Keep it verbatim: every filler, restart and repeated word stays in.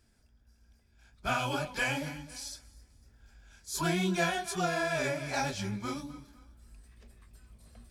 Power dance, swing and sway as you move.